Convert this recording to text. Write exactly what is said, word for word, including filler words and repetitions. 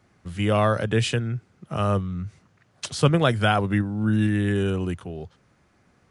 V R edition. Um, something like that would be really cool.